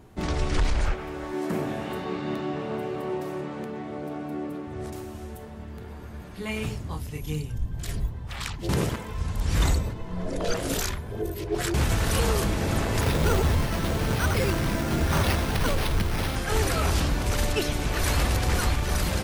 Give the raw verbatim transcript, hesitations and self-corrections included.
Play of the game.